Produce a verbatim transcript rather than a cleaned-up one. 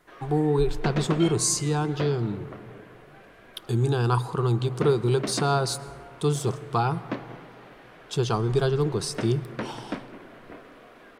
που ήρθα πίσω από τη Ρωσία και έμεινα ένα χρόνο στην Κύπρο, δούλεψα στο Ζορπά και πήρα και τον Κωστή.